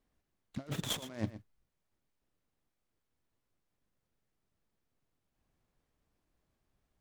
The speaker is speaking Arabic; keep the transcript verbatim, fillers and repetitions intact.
ألف وتسعمية.